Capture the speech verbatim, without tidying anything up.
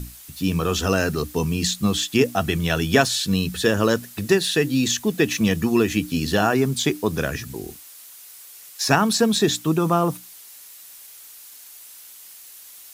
Tím rozhlédl po místnosti, aby měl jasný přehled, kde sedí skutečně důležití zájemci o dražbu. Sám jsem si studoval v